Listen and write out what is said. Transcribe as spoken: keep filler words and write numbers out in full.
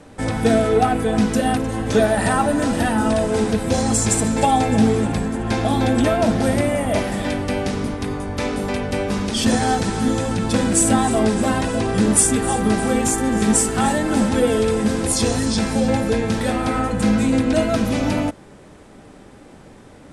The life and death, the heaven and hell, the forces are following on your way. Share the good, join the side of life. You'll see how the wasteland is hiding away. It's changing for the garden in the blue.